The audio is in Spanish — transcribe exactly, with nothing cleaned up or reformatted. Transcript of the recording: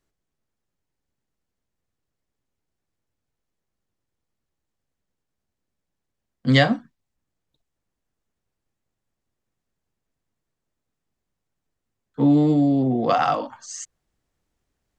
¿Ya? Uh, wow.